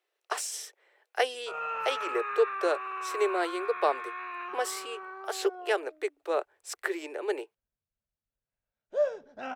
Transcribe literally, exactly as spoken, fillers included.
ꯑꯁ! ꯑꯩ ꯑꯩꯒꯤ ꯂꯦꯞꯇꯣꯞꯇ ꯁꯤꯅꯦꯃꯥ ꯌꯦꯡꯕ ꯄꯥꯝꯗꯦ꯫ ꯃꯁꯤ ꯑꯁꯨꯛ ꯌꯥꯝꯅ ꯄꯤꯛꯄ ꯁ꯭ꯀ꯭ꯔꯤꯟ ꯑꯃꯅꯤ꯫